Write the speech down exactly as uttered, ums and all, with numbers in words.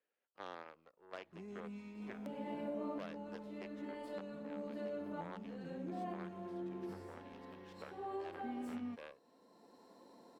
um, likely grow here, but the fixed rate comes down. I think the bond yields, the smart institutional bond yields are going to start better. I think that